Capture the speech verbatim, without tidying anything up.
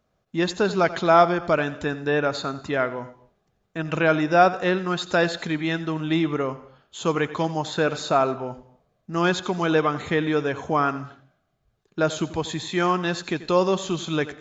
Y esta es la clave para entender a Santiago. En realidad, él no está escribiendo un libro sobre cómo ser salvo. No es como el Evangelio de Juan. La suposición es que todos sus lectores